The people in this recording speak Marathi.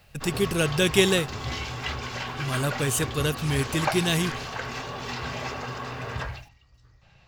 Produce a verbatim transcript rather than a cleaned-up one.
तिकीट रद्द केलंय. मला पैसे परत मिळतील की नाही